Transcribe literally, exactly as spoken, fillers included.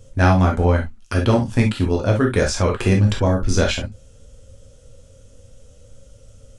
Now, my boy, I don't think you will ever guess how it came into our possession.